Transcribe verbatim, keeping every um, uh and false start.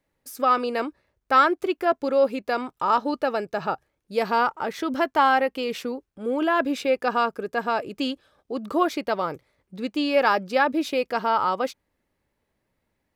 स्वामिनं तान्त्रिकपुरोहितम् आहूतवन्तः, यः अशुभतारकेषु मूलाभिषेकः कृतः इति उद्घोषितवान्, द्वितीयराज्याभिषेकः आवश्यकः।